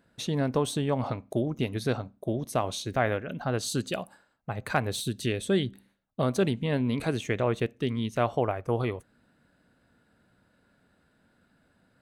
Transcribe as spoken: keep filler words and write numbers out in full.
戏呢都是用很古典，就是很古早时代的人他的视角来看的世界，所以呃，这里面您开始学到一些定义，在后来都会有